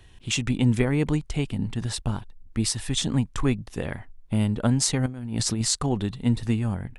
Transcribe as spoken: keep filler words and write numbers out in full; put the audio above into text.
he should be invariably taken to the spot, be sufficiently twigged there, and unceremoniously scolded into the yard.